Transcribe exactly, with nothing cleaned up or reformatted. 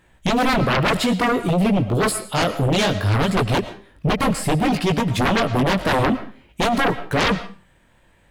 ᱤᱧᱨᱮᱱ ᱵᱟᱵᱩᱨᱪᱤ ᱫᱚ ᱤᱧᱨᱮᱱ ᱵᱚᱥ ᱟᱨ ᱩᱱᱤᱭᱟᱜ ᱜᱷᱟᱨᱚᱸᱡᱽ ᱞᱟᱹᱜᱤᱫ ᱢᱤᱫᱴᱟᱝ ᱥᱤᱵᱤᱞ ᱠᱤᱫᱩᱵ ᱡᱚᱢᱟᱜ ᱵᱮᱱᱟᱣ ᱛᱟᱭᱚᱢ ᱤᱧ ᱫᱚ ᱠᱞᱟᱵ